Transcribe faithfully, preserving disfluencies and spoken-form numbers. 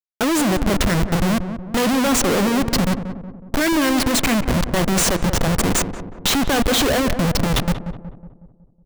Elizabeth returned home. Lady Russell overlooked him. Her nerves were strengthened by these circumstances. She felt that she owed him attention.